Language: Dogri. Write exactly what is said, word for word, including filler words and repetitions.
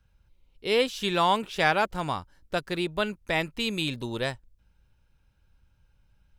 एह् शिल्लाँग शैह्‌रा थमां तकरीबन पैंती मील दूर ऐ।